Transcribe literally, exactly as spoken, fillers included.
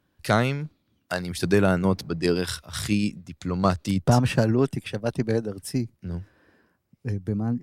קיים, אני משתדל לענות בדרך הכי דיפלומטית. פעם שאלו אותי, כשעבדתי בעד ארצי, נו.